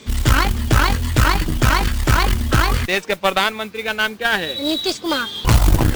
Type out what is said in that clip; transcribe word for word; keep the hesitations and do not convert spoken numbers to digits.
देश के प्रधानमंत्री का नाम क्या है? नीतीश कुमार।